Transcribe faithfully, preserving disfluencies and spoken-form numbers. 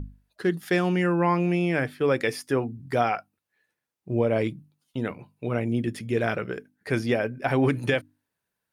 could fail me or wrong me, I feel like I still got what I, you know, what I needed to get out of it. Because, yeah, I would definitely